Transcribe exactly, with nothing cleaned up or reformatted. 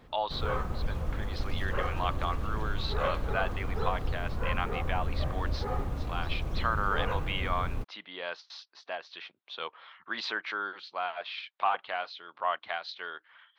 Also, spent previously here doing Locked On Brewers uh, for that daily podcast, and I'm the Valley Sports slash Turner M L B on T B S statistician. So researcher slash podcaster, broadcaster,